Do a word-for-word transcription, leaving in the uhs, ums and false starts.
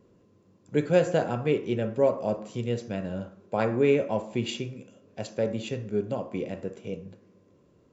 requests that are made in a broad or tenuous manner by way of fishing expedition will not be entertained